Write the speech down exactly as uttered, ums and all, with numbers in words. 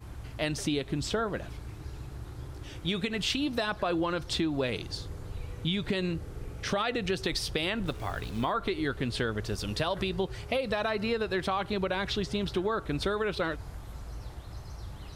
and see a conservative. You can achieve that by one of two ways. You can try to just expand the party, market your conservatism, tell people, hey, that idea that they're talking about actually seems to work. Conservatives aren't